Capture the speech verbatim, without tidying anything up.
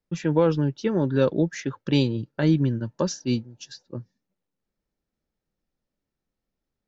очень важную тему для общих прений, а именно посредничество.